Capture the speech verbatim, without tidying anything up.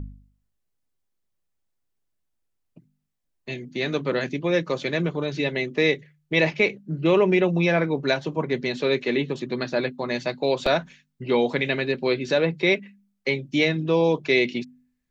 Entiendo, pero ese tipo de ecuaciones mejor sencillamente, mira, es que yo lo miro muy a largo plazo porque pienso de que listo, si tú me sales con esa cosa, yo genuinamente puedo decir, ¿sabes qué? Entiendo que quizás